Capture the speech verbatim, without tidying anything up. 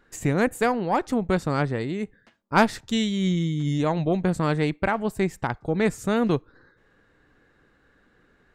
Seantes é um ótimo personagem aí. Acho que é um bom personagem aí pra você estar começando.